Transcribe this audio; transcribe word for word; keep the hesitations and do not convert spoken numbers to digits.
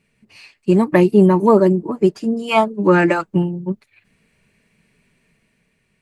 Thì lúc đấy thì nó vừa gần gũi với thiên nhiên, vừa được